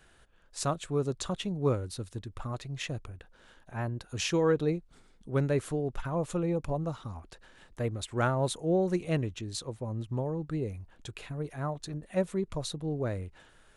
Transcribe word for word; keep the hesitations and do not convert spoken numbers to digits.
Such were the touching words of the departing shepherd, and assuredly, when they fall powerfully upon the heart, they must rouse all the energies of one's moral being to carry out in every possible way